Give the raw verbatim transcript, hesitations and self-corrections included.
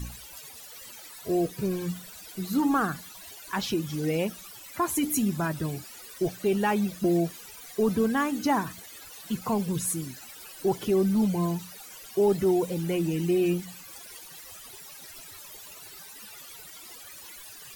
Òkun, Zuma, Àṣejìrẹ́, Fásitì Ìbàdàn, Òkè-Láyípo, Odò Niger, Ìkọgùsì, Òkè Olúmọ, Odò Ẹlẹ́yẹlé.